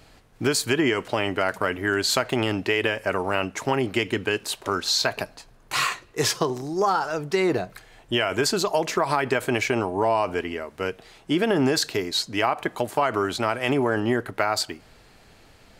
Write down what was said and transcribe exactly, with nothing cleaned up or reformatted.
This video playing back right here is sucking in data at around twenty gigabits per second. That is a lot of data. Yeah, this is ultra high definition raw video, but even in this case, the optical fiber is not anywhere near capacity.